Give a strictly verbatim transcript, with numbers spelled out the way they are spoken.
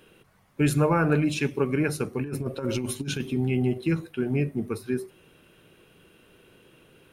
Признавая наличие прогресса, полезно также услышать и мнение тех, кто имеет непосредственное право на это.